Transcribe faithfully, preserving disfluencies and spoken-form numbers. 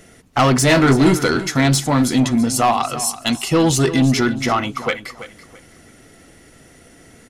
Alexander Luthor transforms into Mazaz and kills the injured Johnny Quick.